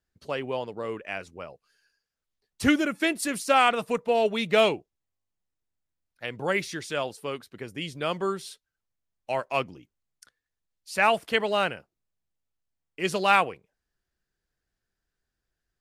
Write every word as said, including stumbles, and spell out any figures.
play well on the road as well. To the defensive side of the football we go. And brace yourselves, folks, because these numbers are ugly. South Carolina is allowing